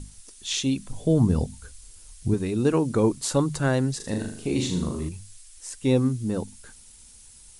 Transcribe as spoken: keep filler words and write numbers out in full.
sheep whole milk, with a little goat sometimes and occasionally skim milk.